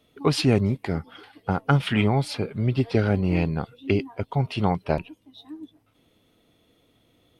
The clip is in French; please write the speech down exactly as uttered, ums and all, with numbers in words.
océanique à influence méditerranéenne et continentale.